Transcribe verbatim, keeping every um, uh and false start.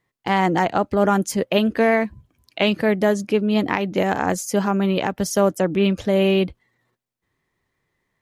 and I upload onto Anchor. Anchor does give me an idea as to how many episodes are being played.